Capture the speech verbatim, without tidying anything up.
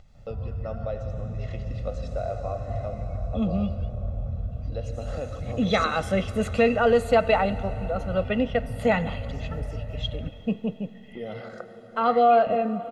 Vietnam weiß ich noch nicht richtig, was ich da erwarten kann. Aber mhm. lässt man halt mal ja, also ich, das klingt alles sehr beeindruckend. Also da bin ich jetzt sehr neidisch, muss ich gestehen. Ja. Aber ähm,